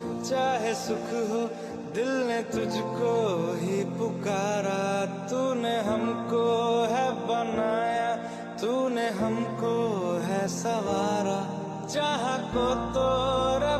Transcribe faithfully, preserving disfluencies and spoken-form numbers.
चाहे सुख हो दिल ने तुझको ही पुकारा, तूने हमको है बनाया, तूने हमको है सवारा। चाहा को तो रब